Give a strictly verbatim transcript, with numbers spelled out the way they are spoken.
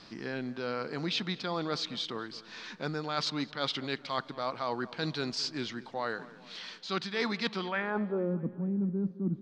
And, uh, and we should be telling rescue stories. And then last week, Pastor Nick talked about how repentance is required. So today we get to land the, the plane of this, so to speak.